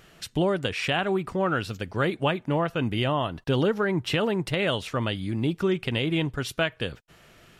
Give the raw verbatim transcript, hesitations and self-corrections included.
explored the shadowy corners of the Great White North and beyond, delivering chilling tales from a uniquely Canadian perspective.